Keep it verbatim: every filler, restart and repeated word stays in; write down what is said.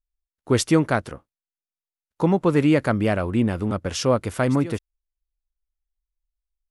Cuestión catro. Como podería cambiar a urina dunha persoa que fai moito